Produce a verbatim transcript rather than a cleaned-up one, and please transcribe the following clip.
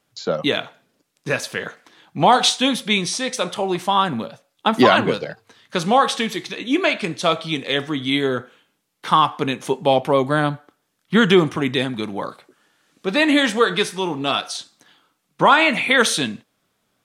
So yeah, that's fair. Mark Stoops being sixth, I'm totally fine with. I'm fine yeah, I'm with it. Because Mark Stoops, you make Kentucky an every year competent football program, you're doing pretty damn good work. But then here's where it gets a little nuts. Brian Harsin